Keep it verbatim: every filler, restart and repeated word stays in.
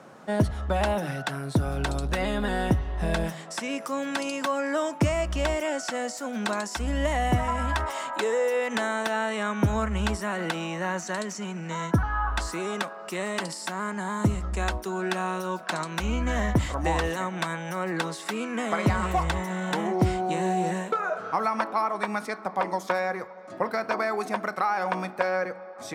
Bebé, tan solo dime eh. Si conmigo lo que quieres es un vacile, yeah, nada de amor ni salidas al cine. Si no quieres a nadie que a tu lado camine, de la mano los fines. Yeah, yeah. Háblame claro, dime si estás para algo serio, porque te veo y siempre traes un misterio. Si